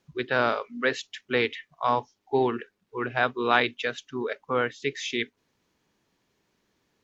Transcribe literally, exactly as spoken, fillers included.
with a breastplate of gold would have lied just to acquire six sheep.